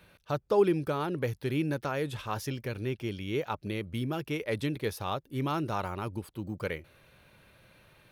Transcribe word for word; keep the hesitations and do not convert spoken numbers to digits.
حتی الامکان بہترین نتائج حاصل کرنے کے لیے اپنے بیمہ کے ایجنٹ کے ساتھ ایماندارانہ گفتگو کریں۔